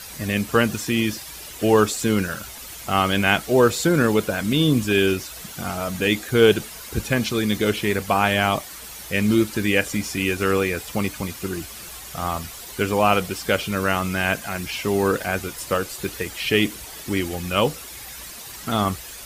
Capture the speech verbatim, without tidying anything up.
and in parentheses, or sooner. Um, and that or sooner, what that means is uh, they could potentially negotiate a buyout and move to the S E C as early as twenty twenty-three. Um, there's a lot of discussion around that. I'm sure as it starts to take shape, we will know. Um,